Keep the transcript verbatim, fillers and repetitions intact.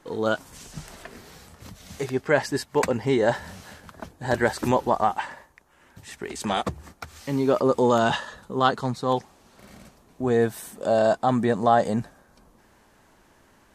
uh, if you press this button here, the headrest come up like that, which is pretty smart. And you got a little uh, light console with uh, ambient lighting